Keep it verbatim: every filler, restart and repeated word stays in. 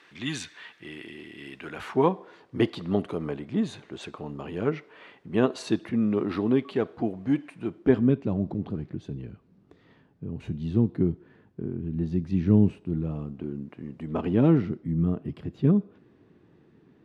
l'Église et de la foi, mais qui demande quand même à l'Église le sacrement de mariage, eh bien, c'est une journée qui a pour but de permettre la rencontre avec le Seigneur, en se disant que euh, les exigences de la, de, du, du mariage humain et chrétien